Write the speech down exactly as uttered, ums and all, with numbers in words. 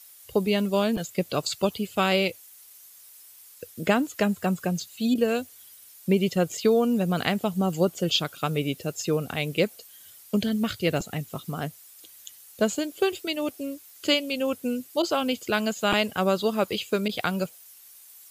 probieren wollen. Es gibt auf Spotify ganz, ganz, ganz, ganz viele Meditationen, wenn man einfach mal Wurzelchakra-Meditation eingibt. Und dann macht ihr das einfach mal. Das sind fünf Minuten, zehn Minuten, muss auch nichts Langes sein, aber so habe ich für mich angefangen,